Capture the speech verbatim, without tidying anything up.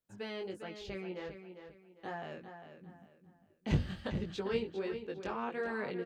husband is like sharing a, a, a joint with the daughter, and